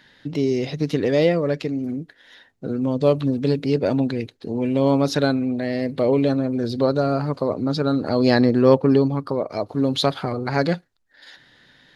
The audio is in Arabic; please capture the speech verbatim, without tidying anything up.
دي حتة القراية، ولكن الموضوع بالنسبة لي بيبقى مجهد، واللي هو مثلا آه، بقول أنا الأسبوع ده هقرأ مثلا، أو يعني اللي هو كل يوم هقرأ كل يوم صفحة ولا حاجة.